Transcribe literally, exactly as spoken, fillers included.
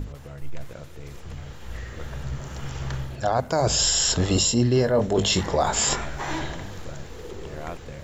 already got the update. Атас, веселье рабочий класс. But they're out there.